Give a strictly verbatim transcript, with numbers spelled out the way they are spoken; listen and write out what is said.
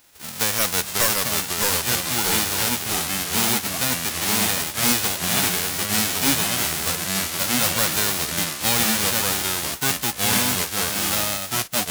they have a they have a